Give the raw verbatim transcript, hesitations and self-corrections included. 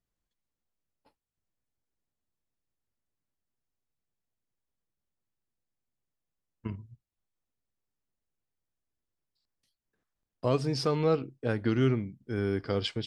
Hı. Bazı insanlar ya görüyorum, e, karşıma